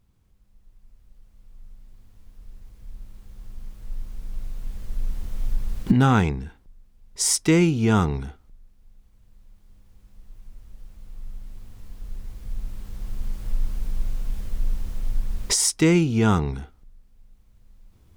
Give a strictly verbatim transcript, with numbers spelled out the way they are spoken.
nine. Stay young. Stay young.